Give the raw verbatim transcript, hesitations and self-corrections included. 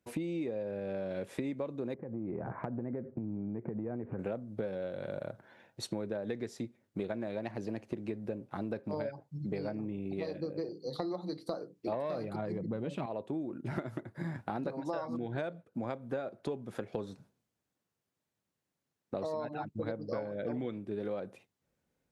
في آه، في برضه نكدي، حد نكد نكدي يعني في الراب، آه، اسمه ايه ده، ليجاسي، بيغني اغاني حزينه كتير جدا. عندك مهاب اه بيغني ب- ب- ب- يخلي الواحد يكتئب اه يكتئب يعني يا باشا على طول. عندك والله مثلا العظيم. مهاب مهاب ده توب في الحزن. لو اه سمعت عن مهاب جامد مهاب قوي آه، قوي. الموند دلوقتي.